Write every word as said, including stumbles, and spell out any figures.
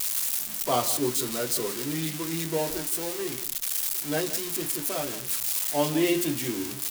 passwords and that sort. And he, he bought it for me. nineteen fifty-five, on the eighth of June.